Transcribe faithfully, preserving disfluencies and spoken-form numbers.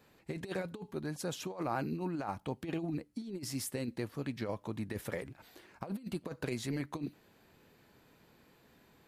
ed il raddoppio del Sassuolo annullato per un inesistente fuorigioco di De Vrij. Al ventiquattresimo il con-